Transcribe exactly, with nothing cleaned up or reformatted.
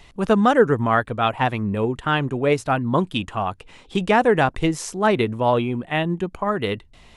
With a muttered remark about having no time to waste on monkey talk, he gathered up his slighted volume and departed.